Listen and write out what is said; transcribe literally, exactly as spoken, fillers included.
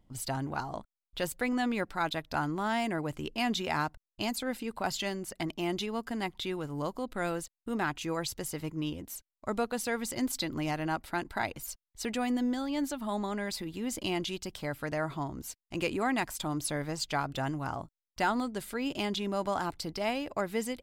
done well. Just bring them your project online or with the Angie app, answer a few questions, and Angie will connect you with local pros who match your specific needs. Or book a service instantly at an upfront price. So join the millions of homeowners who use Angie to care for their homes and get your next home service job done well. Download the free Angie mobile app today or visit